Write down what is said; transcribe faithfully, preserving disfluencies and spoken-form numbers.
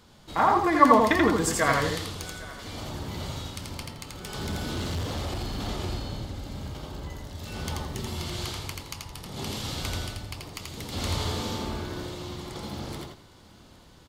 I don't think I'm okay with this guy.